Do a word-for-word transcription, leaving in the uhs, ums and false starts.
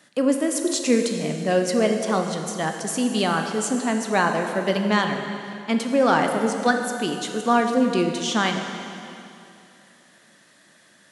It was this which drew to him those who had intelligence enough to see beyond his sometimes rather forbidding manner, and to realize that his blunt speech was largely due to shyness.